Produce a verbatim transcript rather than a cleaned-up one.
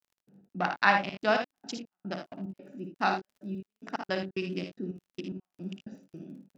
But I enjoy touching on the objects with color, using color gradient to make it more interesting.